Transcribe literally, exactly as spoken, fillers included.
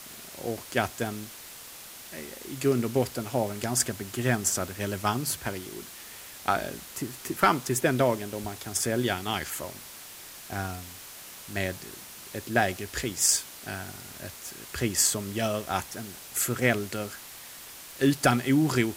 och att den i grund och botten har en ganska begränsad relevansperiod. Till, till, fram till den dagen då man kan sälja en iPhone eh, med ett lägre pris. Eh, ett pris som gör att en förälder utan oro